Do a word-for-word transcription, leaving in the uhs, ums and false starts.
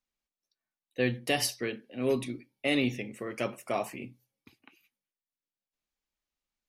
They're desperate and will do anything for a cup of coffee.